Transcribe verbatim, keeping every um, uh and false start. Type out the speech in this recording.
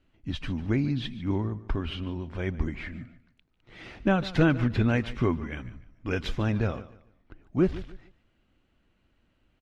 is to raise your personal vibration. Now it's time for tonight's program. Let's find out with